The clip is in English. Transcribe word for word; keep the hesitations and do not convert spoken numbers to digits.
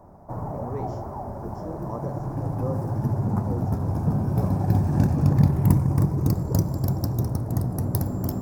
Enraged, the king ordered the girl to be imposed on the